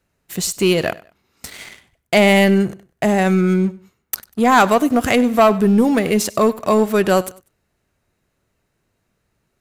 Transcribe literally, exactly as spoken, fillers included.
investeren. En um, ja, wat ik nog even wou benoemen is ook over dat